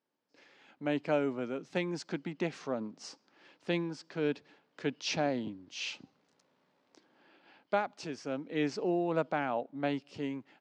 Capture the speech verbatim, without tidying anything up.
make over, that things could be different, things could, could change. Baptism is all about making